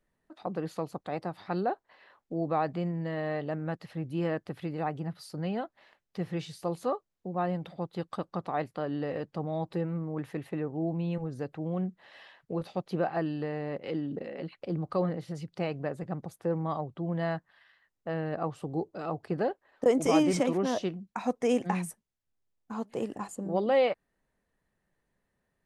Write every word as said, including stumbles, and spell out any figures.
تحضّري الصلصة بتاعتها في حلة، وبعدين آه، لمّا تفرديها تفردي العجينة في الصينية، تفرشي الصلصة، وبعدين تحطّي ق قطع الط ال الطماطم والفلفل الرومي والزيتون، وتحطّي بقى ال ال الح المكون الأساسي بتاعِك بقى إذا كان بسطرمة أو تونة آآ أو سجق أو كده، طب انت ايه وبعدين شايفة؟ ترُشّي ال احط ايه إمم. الأحسن؟ احط ايه الأحسن من والله